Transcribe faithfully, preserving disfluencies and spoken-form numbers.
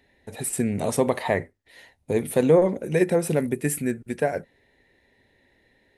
هتحس ان اصابك حاجه، فاهم؟ فاللي هو لقيتها مثلا بتسند بتاع،